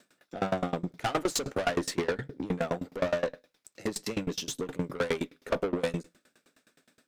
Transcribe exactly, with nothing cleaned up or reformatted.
Um, kind of a surprise here, you know, but his team is just looking great. Couple wins.